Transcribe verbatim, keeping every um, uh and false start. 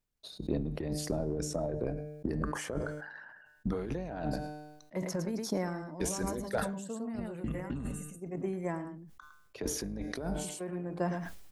yeni gençler vesaire, yeni kuşak. Böyle yani. E tabii ki yani. Kesinlikle. Konuşulmuyordur bile. Eskisi gibi değil yani. Kesinlikle. İş bölümü de.